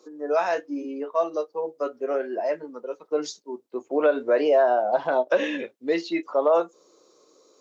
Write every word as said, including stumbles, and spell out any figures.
إن الواحد يخلّص هوبا الدرا أيام المدرسة خلصت والطفولة البريئة مشيت خلاص.